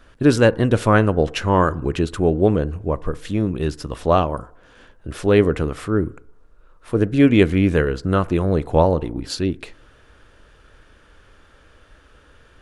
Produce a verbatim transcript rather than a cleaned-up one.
It is that indefinable charm which is to a woman what perfume is to the flower, and flavor to the fruit, for the beauty of either is not the only quality we seek.